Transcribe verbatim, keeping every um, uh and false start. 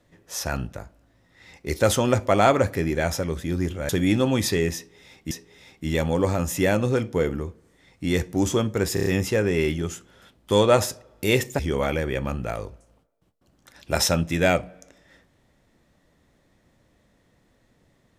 santa. Estas son las palabras que dirás a los hijos de Israel. Se vino Moisés y, y llamó a los ancianos del pueblo y expuso en presencia de ellos todas estas que Jehová le había mandado. La santidad.